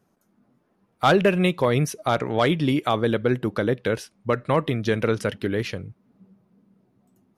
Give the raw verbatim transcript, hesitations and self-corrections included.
Alderney coins are widely available to collectors, but not in general circulation.